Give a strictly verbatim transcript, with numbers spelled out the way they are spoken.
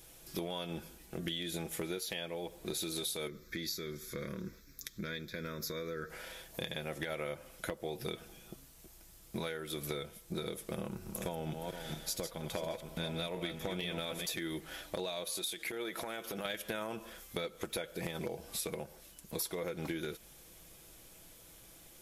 the one I'll be using for this handle. This is just a piece of um, nine, ten ounce leather, and I've got a couple of the layers of the, the um, foam stuck on top, and that'll be plenty enough to allow us to securely clamp the knife down but protect the handle. So let's go ahead and do this.